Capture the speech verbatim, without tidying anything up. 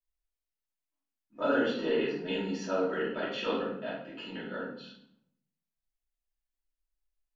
Mother's Day is mainly celebrated by children at the kindergartens.